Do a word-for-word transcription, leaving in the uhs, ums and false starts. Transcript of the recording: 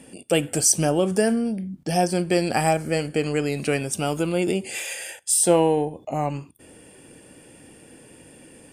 like the smell of them hasn't been, I haven't been really enjoying the smell of them lately. So, um,